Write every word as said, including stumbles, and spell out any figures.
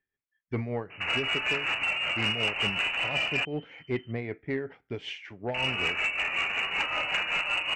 The more difficult, the more impossible it may appear, the stronger